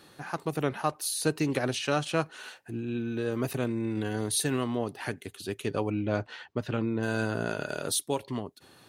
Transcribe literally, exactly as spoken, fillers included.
حط مثلا حط سيتنج على الشاشة مثلا سينما مود حقك زي كذا، ولا مثلا سبورت مود